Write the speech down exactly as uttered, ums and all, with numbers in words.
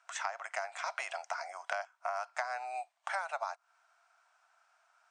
ใช้บริการค้าปลีกต่างๆอยู่แต่การแพร่ระบาด